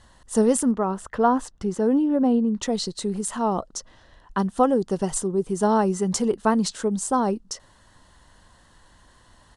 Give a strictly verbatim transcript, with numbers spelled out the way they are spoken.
So Isumbras clasped his only remaining treasure to his heart, and followed the vessel with his eyes until it vanished from sight.